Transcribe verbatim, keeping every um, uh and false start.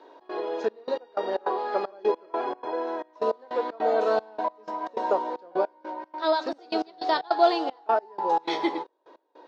Senyumnya ke kamera, kamera YouTube. Senyumnya ke kamera TikTok, coba. Kalau aku senyumnya ke kakak boleh nggak? Oh iya boleh.